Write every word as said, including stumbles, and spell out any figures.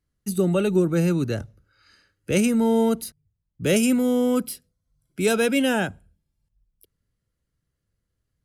دنبال گربه بودم. بهیموت بهیموت بیا ببینم.